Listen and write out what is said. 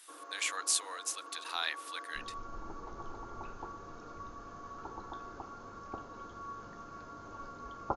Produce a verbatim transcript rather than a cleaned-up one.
Their short swords lifted high flickered.